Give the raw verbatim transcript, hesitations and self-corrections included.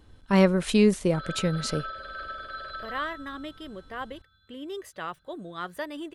I have refused the opportunity. करारनामे के मुताबिक cleaning staff को मुआवजा नहीं